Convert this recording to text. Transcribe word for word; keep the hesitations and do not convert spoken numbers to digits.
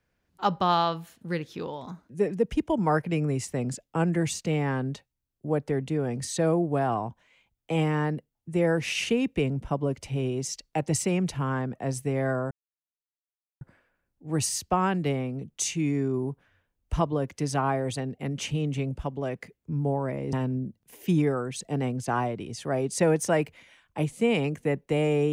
above ridicule. The, the people marketing these things understand what they're doing so well, and they're shaping public taste at the same time as they're responding to public desires and, and changing public mores and fears and anxieties, right? So it's like, I think that they